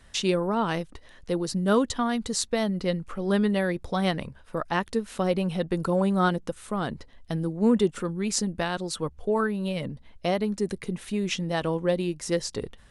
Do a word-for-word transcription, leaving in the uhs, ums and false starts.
she arrived, there was no time to spend in preliminary planning, for active fighting had been going on at the front, and the wounded from recent battles were pouring in, adding to the confusion that already existed.